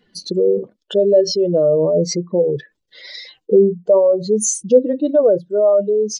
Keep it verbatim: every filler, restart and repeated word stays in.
relacionado a ese cobro. Entonces, yo creo que lo más probable es